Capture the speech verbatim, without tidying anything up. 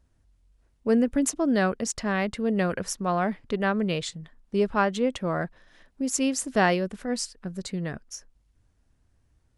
When the principal note is tied to a note of smaller denomination, the appoggiatura receives the value of the first of the two notes.